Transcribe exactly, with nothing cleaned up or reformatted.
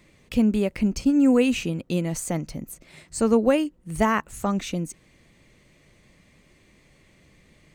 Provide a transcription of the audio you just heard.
can be a continuation in a sentence. So the way that functions